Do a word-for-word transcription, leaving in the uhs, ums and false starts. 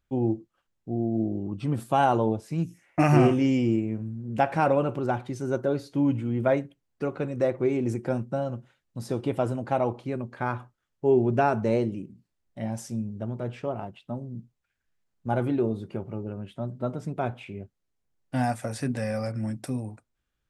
o, o Jimmy Fallon, assim, Aham. ele dá carona pros artistas até o estúdio e vai trocando ideia com eles e cantando, não sei o quê, fazendo um karaokê no carro. Ou o da Adele, é assim, dá vontade de chorar, de tão maravilhoso que é o programa, de tanta, tanta simpatia. Ah, faço ideia, ela é muito.